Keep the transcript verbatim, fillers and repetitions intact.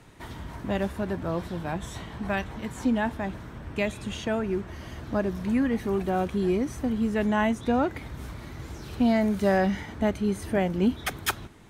better for the both of us. But it's enough, I guess, to show you what a beautiful dog he is, that he's a nice dog, and uh, that he's friendly.